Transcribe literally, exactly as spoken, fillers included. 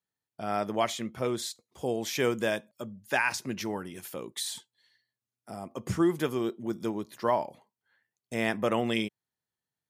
Uh, the Washington Post poll showed that a vast majority of folks um, approved of the, with the withdrawal, and but only